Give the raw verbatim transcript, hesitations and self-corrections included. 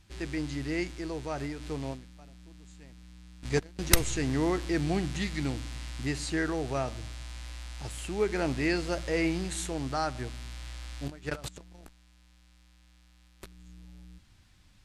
te bendirei e louvarei o teu nome para todo sempre. Grande é o Senhor e muito digno de ser louvado. A sua grandeza é insondável. Uma geração